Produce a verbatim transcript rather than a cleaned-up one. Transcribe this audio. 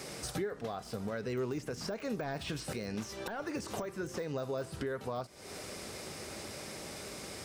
Spirit Blossom, where they released a second batch of skins. I don't think it's quite to the same level as Spirit Blossom.